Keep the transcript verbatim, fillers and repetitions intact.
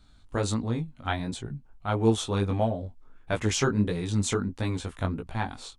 "Presently," I answered, "I will slay them all, after certain days and certain things have come to pass."